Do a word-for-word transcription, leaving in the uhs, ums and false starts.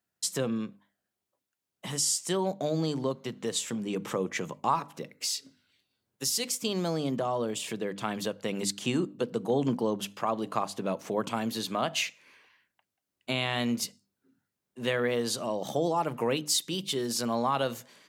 system has still only looked at this from the approach of optics. The sixteen million dollars for their Time's Up thing is cute, but the Golden Globes probably cost about four times as much. And there is a whole lot of great speeches and a lot of